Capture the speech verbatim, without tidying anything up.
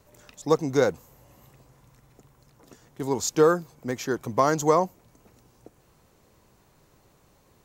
It's looking good. Give a little stir, make sure it combines well.